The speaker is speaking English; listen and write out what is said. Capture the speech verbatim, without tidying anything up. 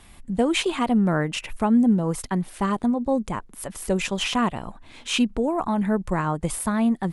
Though she had emerged from the most unfathomable depths of social shadow, she bore on her brow the sign of